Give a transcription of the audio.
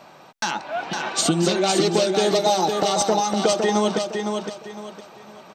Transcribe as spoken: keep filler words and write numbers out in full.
सुंदर गाडी पळते बघा, तास क्रमांक तीन वर तीन वर तीन वर